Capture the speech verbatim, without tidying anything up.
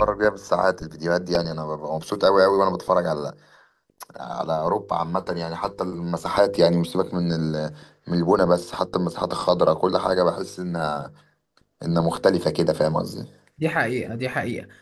بتفرج بيها بالساعات الفيديوهات دي، يعني انا ببقى مبسوط قوي قوي وانا بتفرج على على اوروبا عامه. يعني حتى المساحات، يعني مش سيبك من ال... من البنا بس، حتى المساحات الخضراء كل حاجه بحس انها انها مختلفه كده، فاهم قصدي؟ دي حقيقة دي حقيقة.